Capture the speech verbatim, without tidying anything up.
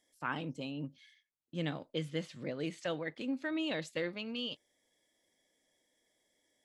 finding, you know, is this really still working for me or serving me?